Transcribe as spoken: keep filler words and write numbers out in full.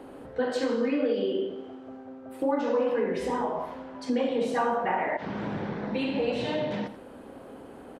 but to really forge a way for yourself, to make yourself better. Be patient.